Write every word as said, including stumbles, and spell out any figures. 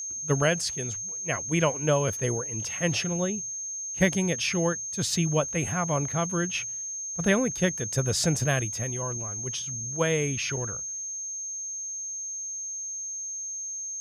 the Redskins, now we don't know if they were intentionally kicking it short to see what they have on coverage, but they only kicked it to the Cincinnati ten-yard line, which is way shorter.